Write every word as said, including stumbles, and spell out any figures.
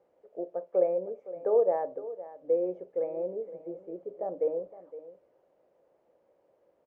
Desculpa, Clênis Dourado. Beijo, Clênis. Visite também